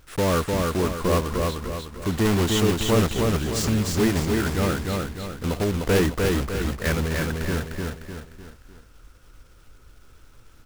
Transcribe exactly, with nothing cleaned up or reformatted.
Far, far, Fort Providence, for game was so plentiful that it seemed waiting with regard, and the whole bay, bay, bay, anime, anime,